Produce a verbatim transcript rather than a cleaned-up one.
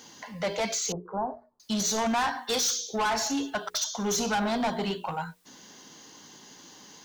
d'aquest segle, Isona és quasi exclusivament agrícola.